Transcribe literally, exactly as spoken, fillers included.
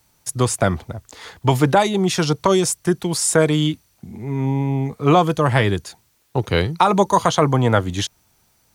dostępne. Bo wydaje mi się, że to jest tytuł z serii mm, Love It or Hate It. Okay. Albo kochasz, albo nienawidzisz.